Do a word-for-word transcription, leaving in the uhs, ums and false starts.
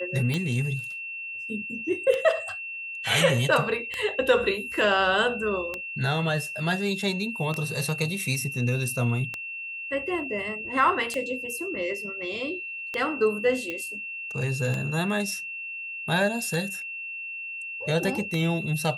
Deus me livre. Aí Tô dentro. brin... Eu tô brincando. Não, mas, mas a gente ainda encontra, é só que é difícil, entendeu? Desse tamanho. Tá entendendo? Realmente é difícil mesmo, nem tenho dúvidas disso. Pois é, né? Mas, mas era certo. Eu Tá até que bom. tenho um sapato